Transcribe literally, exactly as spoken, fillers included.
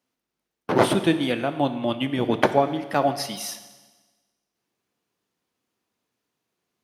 Pour soutenir l'amendement numéro trois mille quarante-six.